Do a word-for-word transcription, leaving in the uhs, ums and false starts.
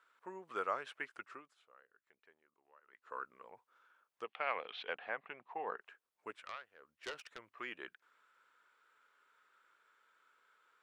Prove that I speak the truth, sire, continued the wily cardinal. The palace at Hampton Court, which I have just completed,